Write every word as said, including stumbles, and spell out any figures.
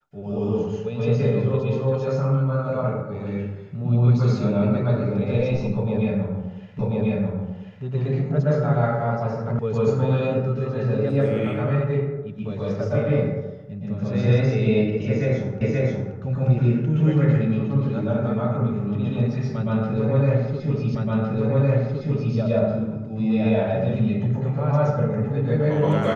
o dos, pueden ser los dos, y eso ya está muy mal para recoger muy cuestionablemente más de tres, cinco gobierno, gobierno. Desde que cumplas la, la capacidad, puedes comer dos tres veces al día perfectamente y puedes estar bien. Entonces, eh, ¿qué es eso? ¿Qué es eso? Cumplir tus requerimientos nutricionales de macro y micronutrientes, mantener buen ejercicio y mantener buen ejercicio y ya tu, tu idea es definir un poquito más, pero un poquito de